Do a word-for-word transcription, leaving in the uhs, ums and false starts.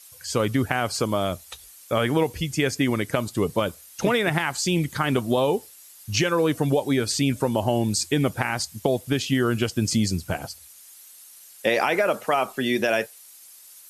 So I do have some uh, like little P T S D when it comes to it. But twenty and a half seemed kind of low, generally from what we have seen from Mahomes in the past, both this year and just in seasons past. Hey, I got a prop for you that I